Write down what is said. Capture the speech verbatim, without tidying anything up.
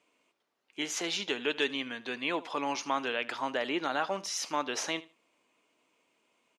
Il s'agit de l'odonyme donné au prolongement de la Grande Allée dans l'arrondissement de Saint-